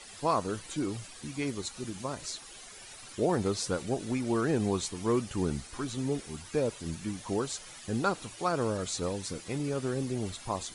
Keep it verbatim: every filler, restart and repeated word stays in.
Father, too, he gave us good advice. Warned us that what we were in was the road to imprisonment or death in due course, and not to flatter ourselves that any other ending was possible.